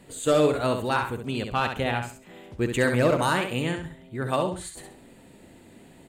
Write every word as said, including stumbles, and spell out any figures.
episode of Laugh With Me, a podcast with Jeremy Odom. I am your host.